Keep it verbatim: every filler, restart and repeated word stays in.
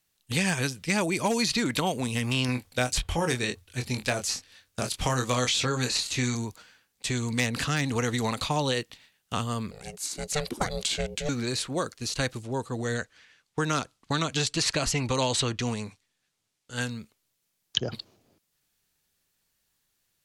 Yeah, yeah, we always do, don't we? I mean, that's part of it. I think that's that's part of our service to to mankind, whatever you want to call it. Um, it's it's important to do this work, this type of work, where we're not we're not just discussing, but also doing. And yeah.